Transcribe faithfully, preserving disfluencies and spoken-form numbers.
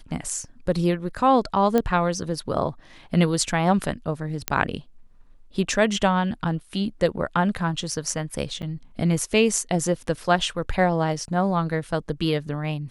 weakness, but he had recalled all the powers of his will, and it was triumphant over his body. He trudged on on feet that were unconscious of sensation, and his face, as if the flesh were paralyzed, no longer felt the beat of the rain.